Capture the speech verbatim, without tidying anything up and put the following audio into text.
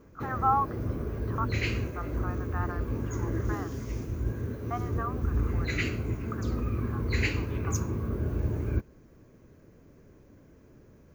Clerval continued talking for some time about our mutual friends and his own good fortune in the criminal